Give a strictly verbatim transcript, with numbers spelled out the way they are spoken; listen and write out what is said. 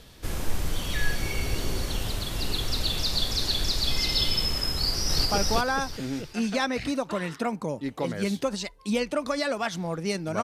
Para el koala y ya me quedo con el tronco. Y, y entonces y el tronco ya lo vas mordiendo, ¿no?